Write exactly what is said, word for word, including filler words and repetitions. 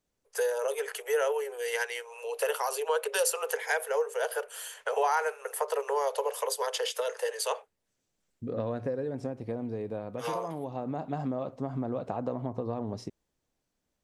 راجل كبير قوي يعني، وتاريخ عظيم، واكيد هي سنة الحياة في الاول وفي الاخر. هو اعلن من فترة ان هو يعتبر خلاص ما عادش هيشتغل تاني، صح؟ هو انا تقريبا سمعت كلام زي ده، بس طبعا اه. هو مه- مهما وقت، مهما الوقت عدى، مهما تظاهر ممثلين